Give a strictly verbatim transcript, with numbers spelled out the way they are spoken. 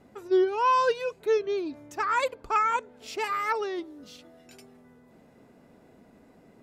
The all-you-can-eat Tide Pod Challenge.